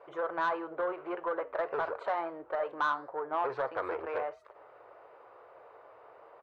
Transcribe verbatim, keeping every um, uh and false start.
giornai un due virgola tre per cento in manco, no? Esattamente.